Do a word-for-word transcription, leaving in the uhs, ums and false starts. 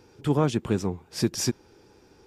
L'entourage est présent. C'est, c'est...